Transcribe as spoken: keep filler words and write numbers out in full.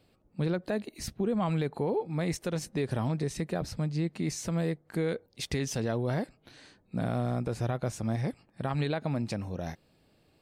मुझे लगता है कि इस पूरे मामले को मैं इस तरह से देख रहा हूँ, जैसे कि आप समझिए कि इस समय एक स्टेज सजा हुआ है, दशहरा का समय है, रामलीला का मंचन हो रहा है।